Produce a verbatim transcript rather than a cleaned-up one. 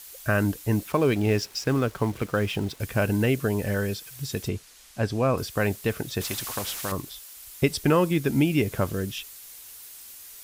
and in following years similar conflagrations occurred in neighbouring areas of the city, as well as spreading to different cities across France. It's been argued that media coverage